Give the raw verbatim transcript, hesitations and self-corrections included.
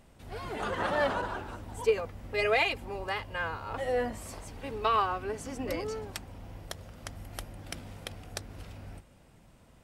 Still, we're away from all that now. Yes. It's simply marvellous, isn't it?